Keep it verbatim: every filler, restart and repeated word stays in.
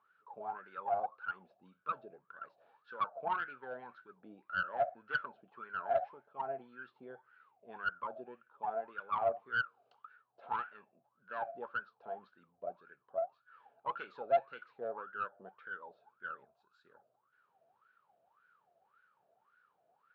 quantity allowed times the budgeted price. So our quantity variance would be our, the difference between our actual quantity used here and our budgeted quantity allowed here, time, that difference times the budgeted price. Okay, so that takes care of our direct materials variances here.